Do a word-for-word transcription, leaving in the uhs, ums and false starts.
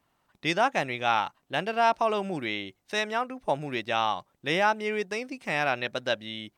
ဒေသခံတွေကလန်တရာဖောက်လုပ်မှုတွေဆယ်မြောင်းတူးဖော်မှုတွေကြောင့်လေယာမြေတွေသိမ်းဆည်းခံရတာနဲ့ပတ်သက်ပြီး